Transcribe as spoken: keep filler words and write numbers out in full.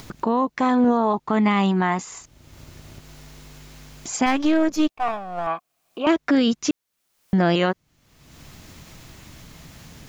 交換を行います。作業時間は約いちじかんの予定。